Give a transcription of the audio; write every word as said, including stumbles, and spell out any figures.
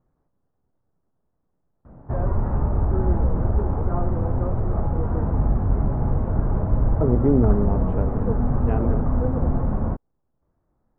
Tabii bilmiyorum ne yapacak. Yani